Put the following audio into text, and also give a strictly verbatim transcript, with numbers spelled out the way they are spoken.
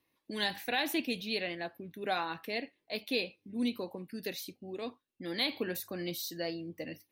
Una frase che gira nella cultura hacker è che l'unico computer sicuro non è quello sconnesso da internet,